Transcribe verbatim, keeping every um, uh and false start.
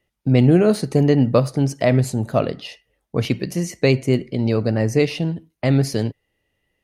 Menounos attended Boston's Emerson College, where she participated in the organization Emerson.